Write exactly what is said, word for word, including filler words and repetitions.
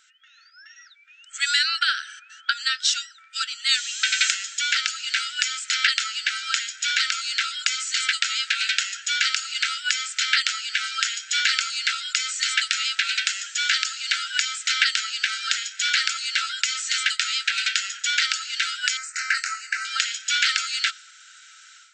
Remember, I'm not your ordinary. I know you know this, I know you know it, I know you know this is the way we live. I know you know this, I know you know it, I know you know this is the way we live. I know you know this, I know you know it, I know you know this is the way we live. I know you know this, I know you know it, I know you know.